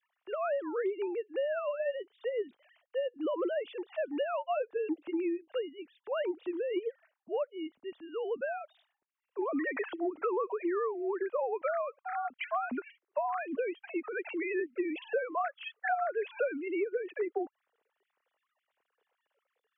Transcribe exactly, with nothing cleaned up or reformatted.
I'm reading it now, and it says that nominations have now opened. Can you please explain to me what is this is all about? Well, I mean, I guess what the Local Hero Award is all about. Uh, trying to find those people that can do so much. Uh, there's so many of those people.